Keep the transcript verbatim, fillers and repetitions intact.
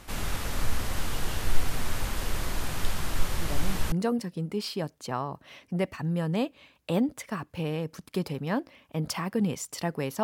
긍정적인 뜻이었죠. 근데 반면에 ant가 앞에 붙게 되면 antagonist라고 해서